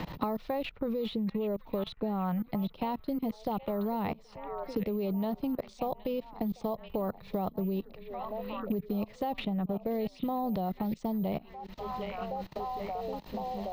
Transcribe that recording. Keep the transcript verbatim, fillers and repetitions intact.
Our fresh provisions were of course gone, and the captain had stopped our rice, so that we had nothing but salt beef and salt pork throughout the week, with the exception of a very small duff on Sunday.